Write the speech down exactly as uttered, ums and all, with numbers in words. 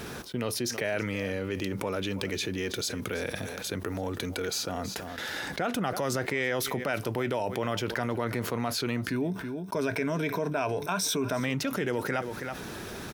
sui nostri schermi e vedi un po' la gente che c'è dietro, è sempre, sempre molto interessante. Tra l'altro una cosa che ho scoperto poi dopo, no, cercando qualche informazione in più, cosa che non ricordavo assolutamente, io credevo che la